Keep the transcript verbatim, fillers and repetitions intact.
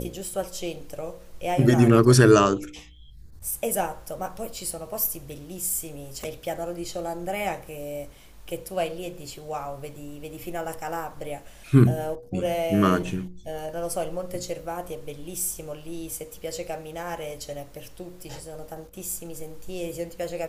metti giusto al centro e hai un Vedi una cosa e albero. l'altra. S- Esatto, ma poi ci sono posti bellissimi, c'è il pianoro di Ciolandrea che, che tu vai lì e dici wow, vedi, vedi fino alla Calabria. Eh, Sì, oppure, immagino. eh, non lo so, il Monte Cervati è bellissimo lì, se ti piace camminare ce n'è per tutti, ci sono tantissimi sentieri, se non ti piace